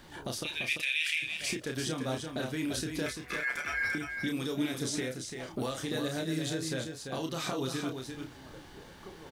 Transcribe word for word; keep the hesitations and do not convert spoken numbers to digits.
الصحفي التاريخي ستة دجنبر ألفين وستة لمدونة السير. وخلال هذه الجلسة أوضح وزير